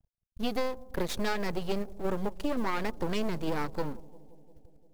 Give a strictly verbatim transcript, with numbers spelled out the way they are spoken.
இது கிருஷ்ணா நதியின் ஒரு முக்கியமான துணை நதியாகும்.